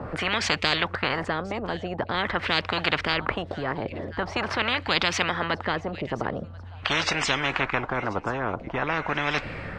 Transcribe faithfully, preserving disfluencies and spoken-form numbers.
तंजीमों से ताल्लुक़ के इल्ज़ाम में मज़ीद आठ अफराद को गिरफ्तार भी किया है। तफसील सुनिए क्वेटा से मोहम्मद काजिम की ज़बानी। एजेंसी में एक एहलकार ने बताया कि हलाक होने वाले